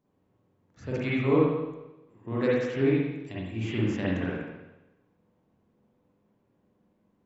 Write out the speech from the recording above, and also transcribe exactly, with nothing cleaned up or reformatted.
Circuit Road, Roderick Street, and Issue Centre.